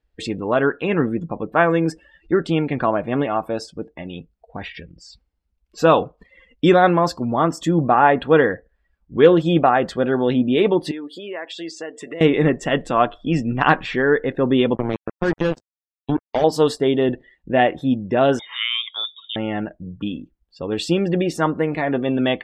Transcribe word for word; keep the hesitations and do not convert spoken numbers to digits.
receive the letter and review the public filings, your team can call my family office with any questions. So, Elon Musk wants to buy Twitter. Will he buy Twitter? Will he be able to? He actually said today in a TED Talk he's not sure if he'll be able to make the purchase. He also stated that he does plan B. So there seems to be something kind of in the mix.